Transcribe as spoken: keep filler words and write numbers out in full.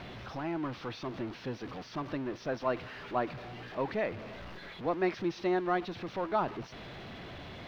Clamor for something physical, something that says like, like, okay, what makes me stand righteous before God? It's